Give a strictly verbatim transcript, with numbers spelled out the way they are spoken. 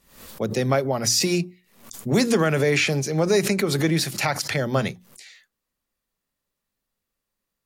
what they might want to see with the renovations, and whether they think it was a good use of taxpayer money.